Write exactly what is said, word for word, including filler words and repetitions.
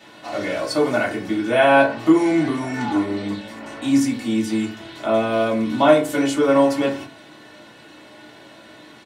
Okay, I was hoping that I could do that. Boom, boom, boom. Easy peasy. Um, might finish with an ultimate.